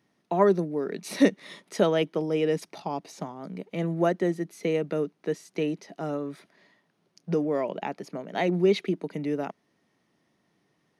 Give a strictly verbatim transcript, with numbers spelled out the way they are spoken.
are the words to like the latest pop song, and what does it say about the state of the world at this moment? I wish people can do that.